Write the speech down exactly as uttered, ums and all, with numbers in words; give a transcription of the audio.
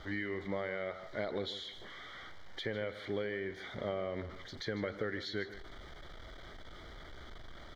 View of my uh, Atlas ten F lathe. Um, it's a ten by thirty-six